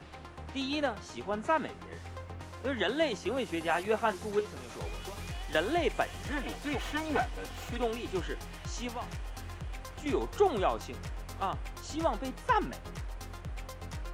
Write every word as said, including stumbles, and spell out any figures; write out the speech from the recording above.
第一呢，喜欢赞美别人。因为人类行为学家约翰·杜威曾经说过，说人类本质里最深远的驱动力就是希望具有重要性啊，希望被赞美。